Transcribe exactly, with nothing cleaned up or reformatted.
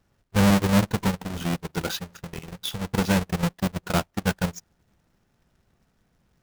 Nel movimento conclusivo della sinfonia sono presenti motivi tratti da canzoni.